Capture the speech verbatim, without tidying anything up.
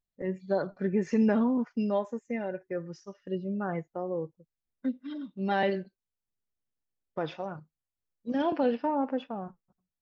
Exa- Porque senão, nossa senhora, filho, eu vou sofrer demais, tá louco. Mas, pode falar. Não, pode falar, pode falar.